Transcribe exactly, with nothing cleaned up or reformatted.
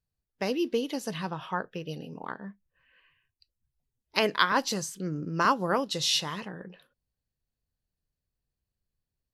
baby B doesn't have a heartbeat anymore. And I just, my world just shattered.